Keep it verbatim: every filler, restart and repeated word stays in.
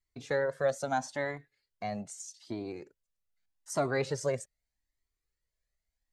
teacher for a semester, and he so graciously